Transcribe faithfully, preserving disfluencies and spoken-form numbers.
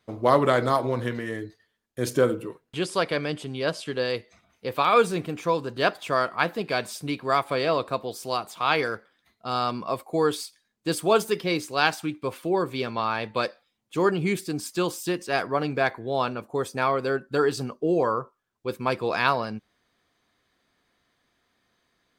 Why would I not want him in instead of Jordan? Just like I mentioned yesterday, if I was in control of the depth chart, I think I'd sneak Raphael a couple slots higher. Um, of course, this was the case last week before V M I, but Jordan Houston still sits at running back one. Of course, now there there is an or with Michael Allen.